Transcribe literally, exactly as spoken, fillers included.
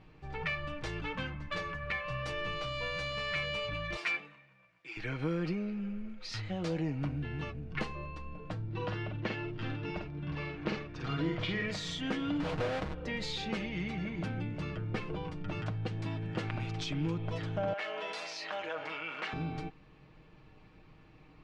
잃어버린 세월은 돌이킬 수 없듯이 믿지 못할 사람은